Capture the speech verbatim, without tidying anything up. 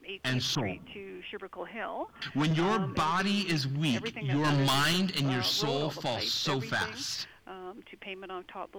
eighteenth Street to Schuberkel Hill. When your um, body is weak, your mind and your uh, soul falls so everything, fast. Um, to payment on top